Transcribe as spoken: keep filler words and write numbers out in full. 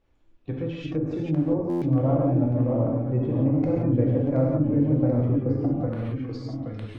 Le precipitazioni nevose sono rare nella pianura, leggermente invece accadono in regioni circostanti.